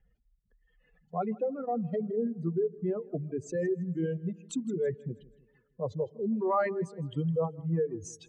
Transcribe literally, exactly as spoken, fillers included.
Weil ich dann daran hänge, so wird mir um desselben Willen nicht zugerechnet, was noch unreines und Sünde an mir ist.